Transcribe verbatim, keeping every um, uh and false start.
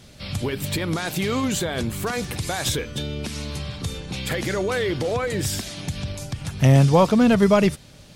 With Tim Matthews and Frank Bassett. Take it away, boys. And welcome in, everybody.